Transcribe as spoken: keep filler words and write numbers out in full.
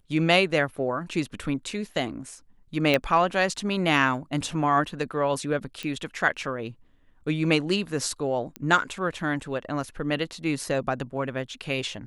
You may, therefore, choose between two things. You may apologize to me now and tomorrow to the girls you have accused of treachery, or you may leave this school, not to return to it unless permitted to do so by the Board of Education.